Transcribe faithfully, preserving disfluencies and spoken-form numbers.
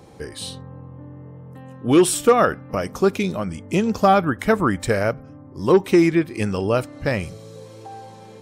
base. We'll start by clicking on the InCloud Recovery tab located in the left pane.